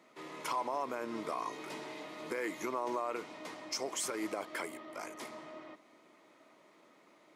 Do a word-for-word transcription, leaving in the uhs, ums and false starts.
tamamen dağıldı ve Yunanlar çok sayıda kayıp verdi.